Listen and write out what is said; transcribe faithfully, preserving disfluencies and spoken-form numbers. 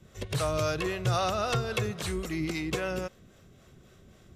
तारे नाल जुड़ी रह।